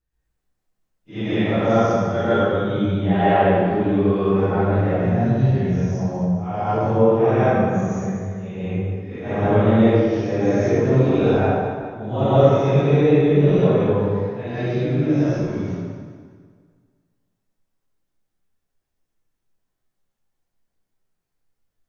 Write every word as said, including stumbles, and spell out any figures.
Y te encuentras, claro, y ya hay algo tuyo de parte de argentinos que son autoproclamados. Entonces, eh, está bueno ya que se dé cierto poquito de edad. Humor siempre es bienvenido, pero hay que limitarse un poquito.